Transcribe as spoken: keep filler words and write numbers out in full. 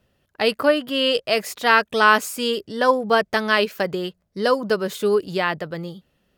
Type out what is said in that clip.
ꯑꯩꯈꯣꯏꯒꯤ ꯑꯦꯛꯁꯇ꯭ꯔꯥ ꯀ꯭ꯂꯥꯁꯁꯤ ꯂꯧꯕ ꯇꯉꯥꯏ ꯐꯗꯦ, ꯂꯧꯗꯕꯁꯨ ꯌꯥꯗꯕꯅꯤ꯫